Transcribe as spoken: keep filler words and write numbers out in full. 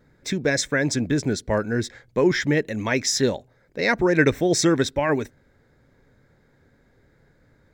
Two best friends and business partners, Bo Schmidt and Mike Sill. They operated a full-service bar with